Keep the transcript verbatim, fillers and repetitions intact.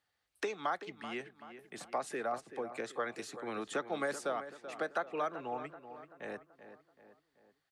Tem Mac Beer, esse parceiraço do podcast quarenta e cinco minutos. Já começa espetacular no nome. É,